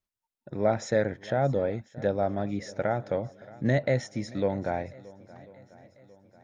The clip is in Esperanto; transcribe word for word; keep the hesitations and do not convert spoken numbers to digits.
La serĉadoj de la magistrato ne estis longaj.